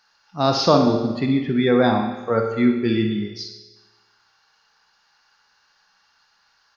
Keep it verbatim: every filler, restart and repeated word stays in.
Our sun will continue to be around for a few billion years.